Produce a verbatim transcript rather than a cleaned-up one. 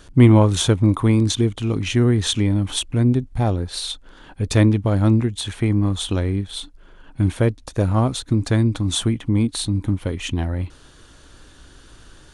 Meanwhile, the seven queens lived luxuriously in a splendid palace, attended by hundreds of female slaves, and fed to their heart's content on sweetmeats and confectionery.